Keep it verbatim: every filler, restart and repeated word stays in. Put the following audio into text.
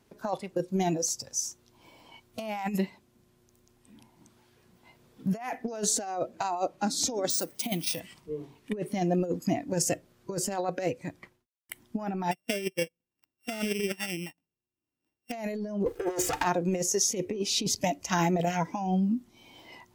difficulty with meniscus. And that was a, a, a source of tension within the movement, was, was Ella Baker, one of my favorites. Fannie Lou Hamer. Fannie Lou was out of Mississippi. She spent time at our home.